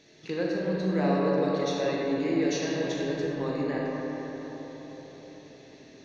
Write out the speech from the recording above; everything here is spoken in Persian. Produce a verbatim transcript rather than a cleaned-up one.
مشکلاتمون تو روابط با کشورهای دیگه یا شاید مشکلات مالی نبود.